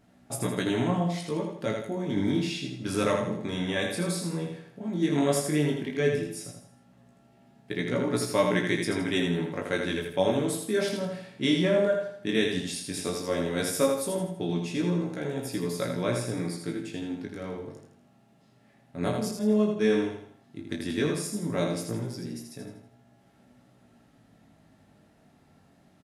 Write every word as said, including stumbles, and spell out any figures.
понимал, что вот такой нищий, безработный и неотесанный, он ей в Москве не пригодится. Переговоры с фабрикой тем временем проходили вполне успешно, и Яна, периодически созваниваясь с отцом, получила, наконец, его согласие на заключение договора. Она позвонила Дэну и поделилась с ним радостным известием.